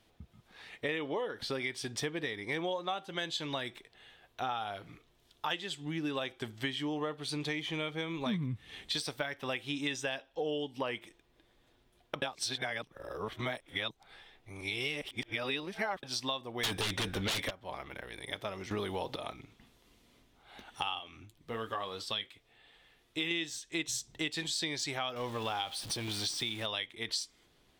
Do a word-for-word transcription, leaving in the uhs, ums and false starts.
And it works. Like, it's intimidating. And, well, not to mention, like, uh, I just really like the visual representation of him. Like, mm-hmm. just the fact that, like, he is that old, like, about yeah, I just love the way that they did the makeup on him and everything. I thought it was really well done. Um, but regardless, like, it is, it's, it's interesting to see how it overlaps. It's interesting to see how, like, it's